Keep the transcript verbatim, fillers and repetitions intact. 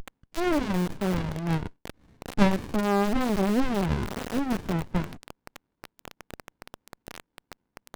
越南过来了，舌头用得越老越古板。